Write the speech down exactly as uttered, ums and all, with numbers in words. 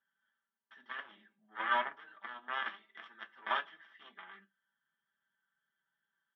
Today, Boyardee or May is a mythological figure in